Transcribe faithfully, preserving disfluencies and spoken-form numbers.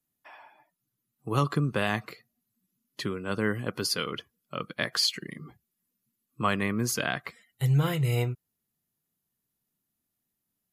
Welcome back to another episode of X-Stream. My name is Zach. And my name